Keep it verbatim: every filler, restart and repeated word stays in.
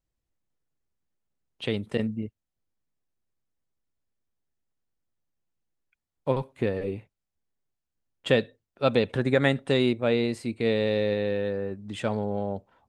Cioè, intendi... Ok. Cioè, vabbè, praticamente i paesi che, diciamo,